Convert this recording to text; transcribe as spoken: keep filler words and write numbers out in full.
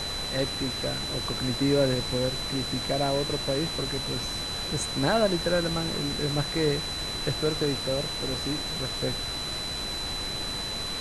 ética o cognitiva de poder criticar a otro país, porque pues es nada, literal, es más, es más que es peor que dictador, pero sí respeto.